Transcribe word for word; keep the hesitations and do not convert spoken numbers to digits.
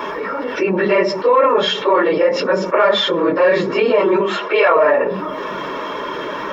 Ты, блядь, вторла, что ли? Я тебя спрашиваю. Дожди, я не успела.